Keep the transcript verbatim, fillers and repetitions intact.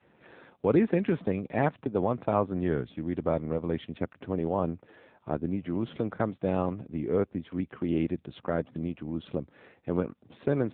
What is interesting, after the one thousand years, you read about in Revelation chapter twenty-one, uh, the New Jerusalem comes down, the earth is recreated, describes the New Jerusalem. And when sin and